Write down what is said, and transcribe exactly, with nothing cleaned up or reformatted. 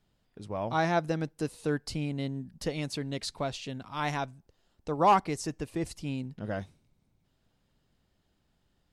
as well. I have them at the thirteen, and to answer Nick's question, I have the Rockets at the fifteen. Okay.